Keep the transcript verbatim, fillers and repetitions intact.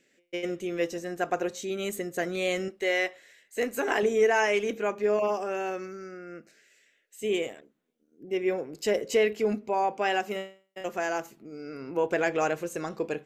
venti invece senza patrocini, senza niente, senza una lira e lì proprio ehm, sì, devi un- ce- cerchi un po', poi alla fine lo fai alla fi- mm, boh, per la gloria, forse manco per